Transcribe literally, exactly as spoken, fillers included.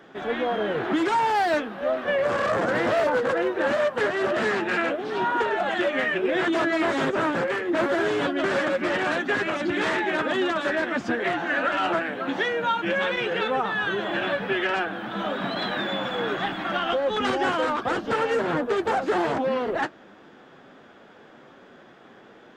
¡Miguel! ¡Antonio!